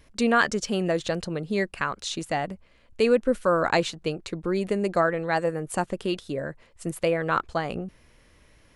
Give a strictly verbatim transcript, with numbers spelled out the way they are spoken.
"Do not detain those gentlemen here, Count," she said. "They would prefer, I should think, to breathe in the garden rather than suffocate here, since they are not playing."